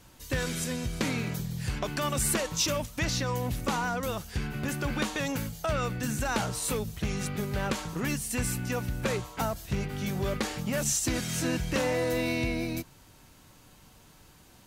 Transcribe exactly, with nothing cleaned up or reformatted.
Dancing feet are gonna set your fish on fire, a pistol whipping of desire. So please do not resist your fate. I'll pick you up, yes, it's a day.